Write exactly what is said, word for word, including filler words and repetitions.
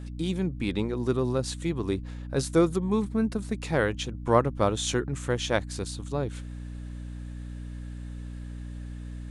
even beating a little less feebly, as though the movement of the carriage had brought about a certain fresh access of life.